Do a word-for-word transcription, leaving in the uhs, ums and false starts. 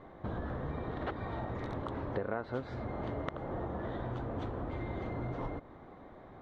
terrazas.